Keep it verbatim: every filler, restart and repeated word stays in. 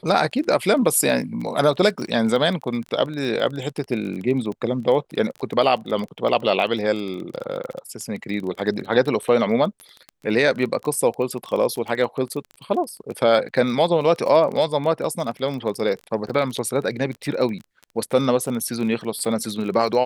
لا اكيد افلام، بس يعني م- انا قلت لك يعني زمان كنت قبل قبل حته الجيمز والكلام دوت، يعني كنت بلعب لما كنت بلعب الالعاب اللي هي الاساسن كريد والحاجات دي، الحاجات الاوفلاين عموما، اللي هي بيبقى قصه وخلصت خلاص، والحاجه خلصت خلاص. فكان معظم الوقت اه معظم الوقت اصلا افلام ومسلسلات، فبتابع مسلسلات اجنبي كتير قوي، واستنى مثلا السيزون يخلص السنه السيزون اللي بعده،